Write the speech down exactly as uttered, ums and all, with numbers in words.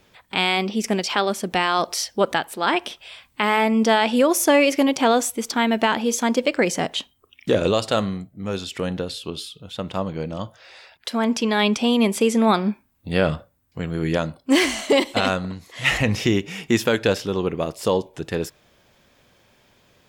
and he's going to tell us about what that's like. And uh, he also is going to tell us this time about his scientific research. Yeah, the last time Moses joined us was some time ago now. twenty nineteen in season one. Yeah, when we were young. um, and he, he spoke to us a little bit about SALT, the telescope.